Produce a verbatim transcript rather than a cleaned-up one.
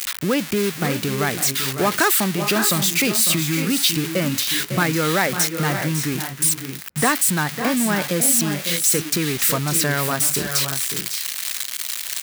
wey dey by the right. Waka from the Johnson Street till you reach the end. By your right, na Green Gate. That's na N Y S C Secretariat for Nasarawa State.